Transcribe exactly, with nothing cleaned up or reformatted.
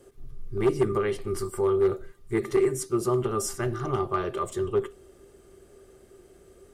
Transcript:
Medienberichten zufolge wirkte insbesondere Sven Hannawald auf den Rücktritt